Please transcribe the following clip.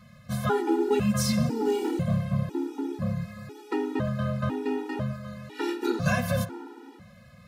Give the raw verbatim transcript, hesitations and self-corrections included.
find a way to win. The life of